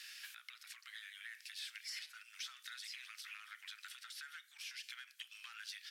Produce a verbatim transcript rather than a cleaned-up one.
la plataforma aquella Lloret, que és estar amb nosaltres i que nosaltres la recolzem. De fet, els tres recursos que vam tombar la gent